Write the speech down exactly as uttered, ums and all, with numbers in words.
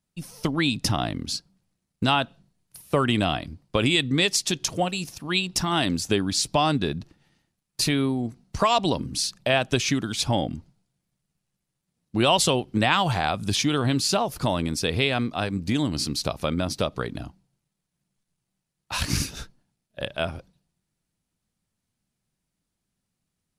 three times, not thirty-nine. But he admits to twenty-three times they responded to problems at the shooter's home. We also now have the shooter himself calling and say, hey, I'm I'm dealing with some stuff. I'm messed up right now. uh,